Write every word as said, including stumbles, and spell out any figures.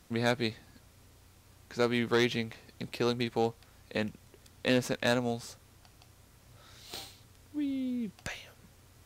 I'd be happy. Because I'd be raging and killing people and innocent animals. Wee, bam.